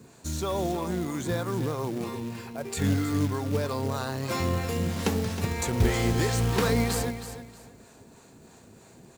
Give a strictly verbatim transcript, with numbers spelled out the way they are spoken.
Someone who's ever rode a tube or wet a line. To me, this place is